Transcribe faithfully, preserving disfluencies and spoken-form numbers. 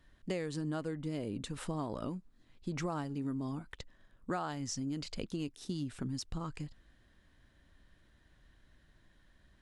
"There's another day to follow," he dryly remarked, rising and taking a key from his pocket.